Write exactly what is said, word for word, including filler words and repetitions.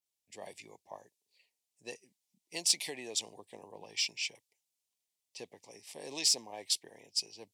drive you apart. The insecurity doesn't work in a relationship, typically, at least in my experiences. It